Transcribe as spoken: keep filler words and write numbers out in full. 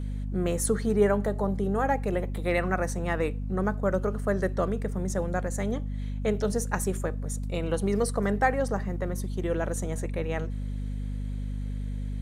me sugirieron que continuara, que, le, que querían una reseña de, no me acuerdo, creo que fue el de Tommy, que fue mi segunda reseña. Entonces así fue, pues en los mismos comentarios la gente me sugirió las reseñas que querían